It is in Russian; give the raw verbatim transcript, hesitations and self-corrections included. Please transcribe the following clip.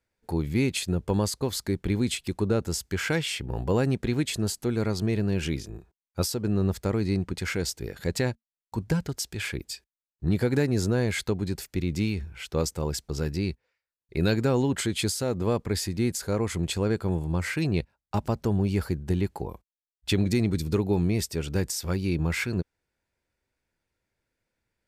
К вечно по московской привычке куда-то спешащему была непривычна столь размеренная жизнь, особенно на второй день путешествия, хотя куда тут спешить? Никогда не знаешь, что будет впереди, что осталось позади. Иногда лучше часа два просидеть с хорошим человеком в машине, а потом уехать далеко, чем где-нибудь в другом месте ждать своей машины.